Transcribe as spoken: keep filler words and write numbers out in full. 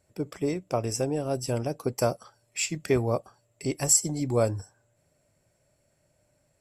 Peuplée par les Amérindiens Lakota, Chippewa et Assiniboines.